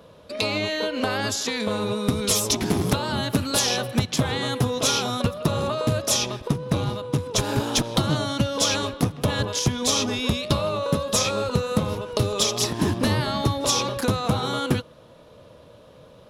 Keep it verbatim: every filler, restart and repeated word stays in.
In my shoes, life had left me trampled underfoot, underwhelmed, perpetually overlooked. Now I walk a hundred